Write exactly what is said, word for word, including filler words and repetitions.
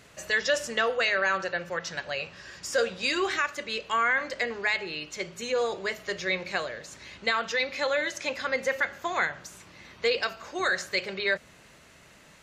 There's just no way around it, unfortunately. So you have to be armed and ready to deal with the dream killers. Now, dream killers can come in different forms. They, of course, they can be your